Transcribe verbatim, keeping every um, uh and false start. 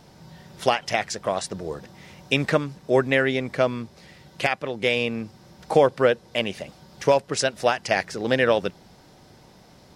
Flat tax across the board. Income, ordinary income, capital gain, corporate, anything. twelve percent flat tax. Eliminate all the